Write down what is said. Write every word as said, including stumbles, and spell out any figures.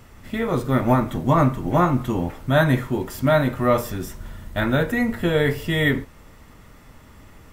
He was going one two, one two, one two, many hooks, many crosses, and I think uh, he